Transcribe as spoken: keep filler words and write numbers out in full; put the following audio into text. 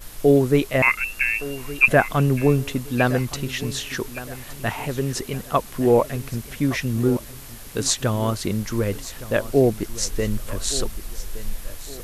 All the air, their unwonted lamentations shook, the heavens in uproar and confusion moved, the stars in dread their orbits then forsook.